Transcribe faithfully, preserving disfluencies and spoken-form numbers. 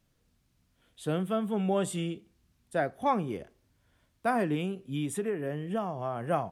神吩咐摩西在旷野带领以色列人绕啊绕，